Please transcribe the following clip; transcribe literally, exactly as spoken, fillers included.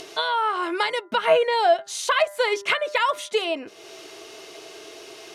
Oh, meine Beine! Scheiße, ich kann nicht aufstehen!